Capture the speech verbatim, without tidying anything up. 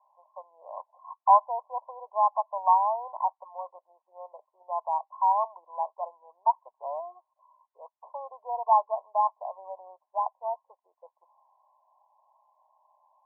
from you. Also, feel free to drop us a line at the morbid museum at gmail dot com. We love getting your messages. We're pretty good about getting back to everyone who reaches out to us because we just